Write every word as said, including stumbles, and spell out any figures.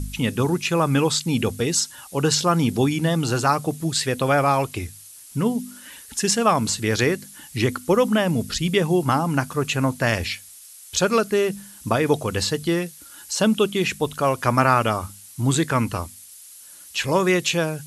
doručila milostný dopis odeslaný vojínem ze zákopů světové války. Nu, chci se vám svěřit, že k podobnému příběhu mám nakročeno též. Před lety, baj v oko deseti, jsem totiž potkal kamaráda, muzikanta. Člověče,